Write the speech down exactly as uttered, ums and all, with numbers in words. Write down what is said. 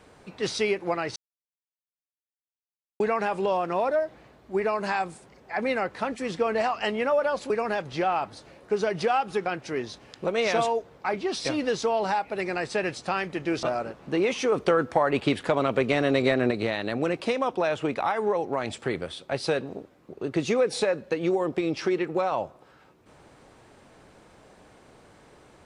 to see it when I see it. We don't have law and order. We don't have, I mean, our country's going to hell. And you know what else? We don't have jobs, because our jobs are countries. Let me ask. So I just see yeah. this all happening, and I said it's time to do something about it. The issue of third party keeps coming up again and again and again. And when it came up last week, I wrote Reince Priebus. I said, because you had said that you weren't being treated well.